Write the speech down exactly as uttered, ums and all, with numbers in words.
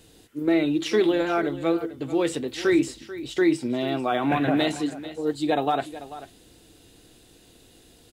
Man, you truly are the, vo the voice of the streets, streets, man. Like, I'm on the message boards. You got a lot of